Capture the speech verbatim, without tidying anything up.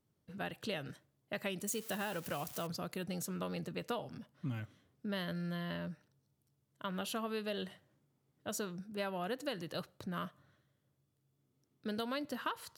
verkligen. Jag kan inte sitta här och prata om saker och ting som de inte vet om. Nej. Men eh, annars så har vi väl, alltså vi har varit väldigt öppna. Men de har inte haft